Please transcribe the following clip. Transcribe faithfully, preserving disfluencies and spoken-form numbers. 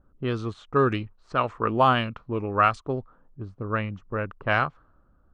He is a sturdy, self-reliant little rascal, is the range-bred calf.